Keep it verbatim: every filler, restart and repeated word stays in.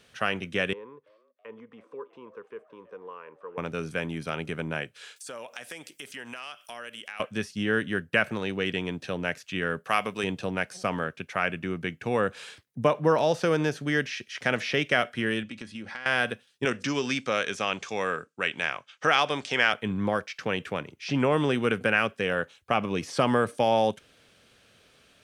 trying to get in, and you'd be fourteenth or fifteenth in line for one of those venues on a given night. So I think if you're not already out this year, you're definitely waiting until next year, probably until next summer, to try to do a big tour. But we're also in this weird sh- kind of shakeout period because you had, you know, Dua Lipa is on tour right now. Her album came out in March twenty twenty. She normally would have been out there probably summer, fall